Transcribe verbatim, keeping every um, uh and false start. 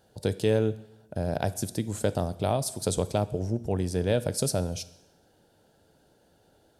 n'importe quelle euh, activité que vous faites en classe. Il faut que ça soit clair pour vous, pour les élèves. Fait que ça, ça